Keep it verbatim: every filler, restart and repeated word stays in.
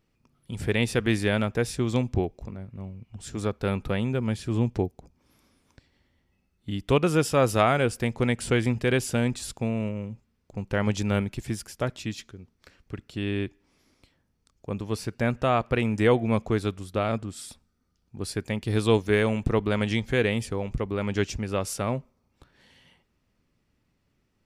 Inferência bayesiana até se usa um pouco, né? Não, não se usa tanto ainda, mas se usa um pouco. E todas essas áreas têm conexões interessantes com, com termodinâmica e física estatística, porque quando você tenta aprender alguma coisa dos dados, você tem que resolver um problema de inferência ou um problema de otimização.